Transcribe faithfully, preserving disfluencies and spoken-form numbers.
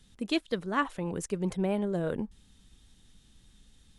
The gift of laughing was given to man alone.